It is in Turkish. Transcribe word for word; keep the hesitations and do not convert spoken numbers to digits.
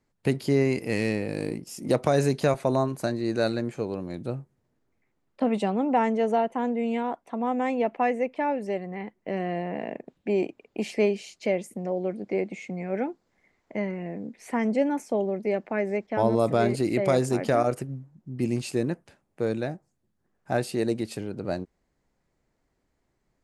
Peki e, yapay zeka falan sence ilerlemiş olur muydu? Tabii canım, bence zaten dünya tamamen yapay zeka üzerine e, bir işleyiş içerisinde olurdu diye düşünüyorum. E, sence nasıl olurdu? Yapay zeka Vallahi nasıl bir bence şey yapay zeka yapardı? artık bilinçlenip böyle her şeyi ele geçirirdi bence.